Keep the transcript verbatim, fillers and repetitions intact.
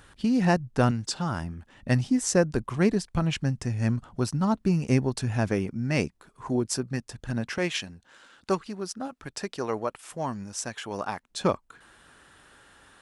He had done time, and he said the greatest punishment to him was not being able to have a make who would submit to penetration, though he was not particular what form the sexual act took.